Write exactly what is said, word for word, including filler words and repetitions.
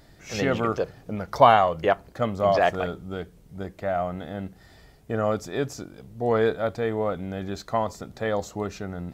and shiver the, and the cloud yep, comes exactly. off the, the, the cow. And, and, you know, it's, it's boy, I tell you what, and they just constant tail swishing and